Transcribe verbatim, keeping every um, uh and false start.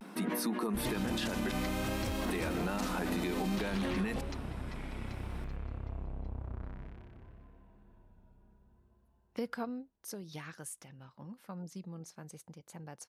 die Zukunft der Menschheit. Der nachhaltige Umgang mit Willkommen zur Jahresdämmerung vom siebenundzwanzigsten Dezember